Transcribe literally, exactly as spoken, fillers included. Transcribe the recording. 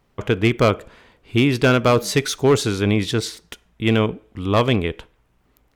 Doctor Deepak, he's done about six courses and he's just, you know, loving it.